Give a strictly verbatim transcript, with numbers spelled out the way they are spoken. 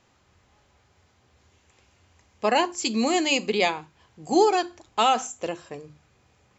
парад седьмое ноября город астрахань